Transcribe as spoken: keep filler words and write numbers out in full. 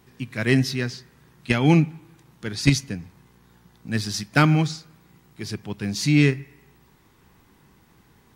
y carencias que aún persisten. Necesitamos que se potencie